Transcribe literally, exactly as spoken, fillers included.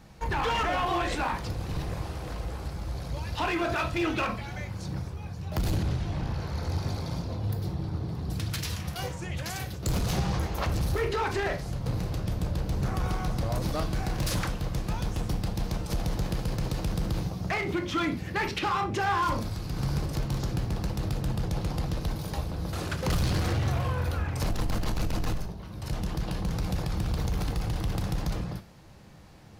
What the hell was that? Hurry with that field gun! We got it! Infantry! Let's calm down!